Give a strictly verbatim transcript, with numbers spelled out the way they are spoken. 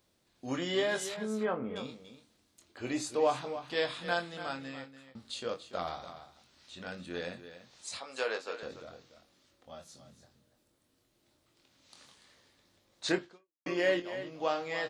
우리의 생명이 그리스도와 함께 하나님 안에 감추었다. 지난주에 삼 절에서 저희가 보았습니다. 즉 우리의 영광의